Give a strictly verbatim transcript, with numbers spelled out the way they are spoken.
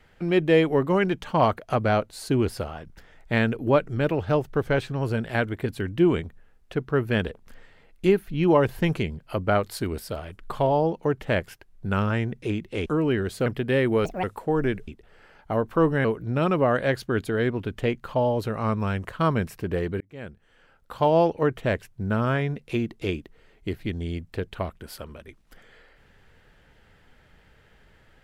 Midday, we're going to talk about suicide and what mental health professionals and advocates are doing to prevent it. If you are thinking about suicide, call or text nine eight eight. Earlier, some today was recorded. Our program, none of our experts are able to take calls or online comments today, but again, call or text nine eight eight if you need to talk to somebody.